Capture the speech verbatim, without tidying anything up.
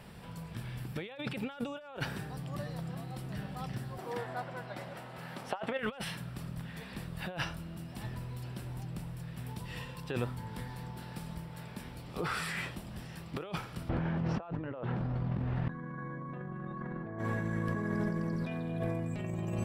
भैया अभी कितना दूर है? और सात मिनट बस। चलो ब्रो, सात मिनट और।